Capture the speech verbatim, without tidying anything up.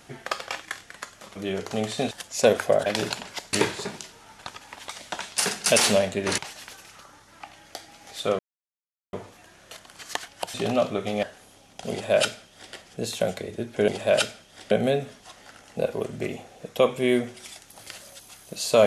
the opening since so far I did use it. That's ninety degrees. So you're not looking at, we have this truncated pyramid, we have pyramid, that would be the top view, the side